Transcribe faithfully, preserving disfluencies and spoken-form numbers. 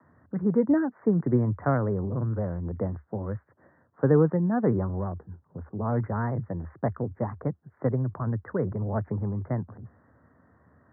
But he did not seem to be entirely alone there in the dense forest, for there was another young robin with large eyes and a speckled jacket sitting upon a twig and watching him intently.